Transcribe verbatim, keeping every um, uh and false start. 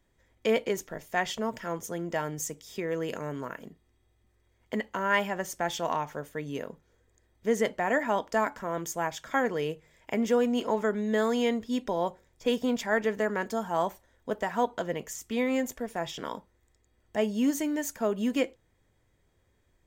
It is professional counseling done securely online. And I have a special offer for you. Visit betterhelp.com slash Carly and join the over a million people taking charge of their mental health with the help of an experienced professional. By using this code, you get